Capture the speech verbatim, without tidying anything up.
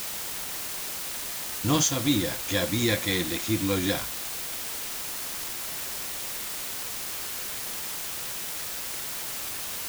No sabía que había que elegirlo ya.